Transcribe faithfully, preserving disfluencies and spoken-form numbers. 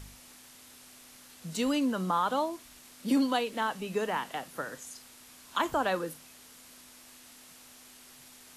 Doing the model, you might not be good at at first. I thought I was